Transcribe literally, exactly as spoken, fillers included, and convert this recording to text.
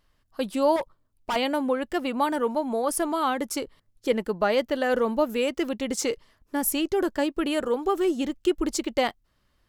ஐயோ, பயணம் முழுக்க விமானம் ரொம்ப மோசமா ஆடுச்சு, எனக்கு பயத்துல ரொம்ப வேர்த்து விட்டுடுச்சு, நான் சீட்டோட கைப்பிடிய ரொம்பவே இறுக்கி பிடிச்சுக்கிட்டேன்.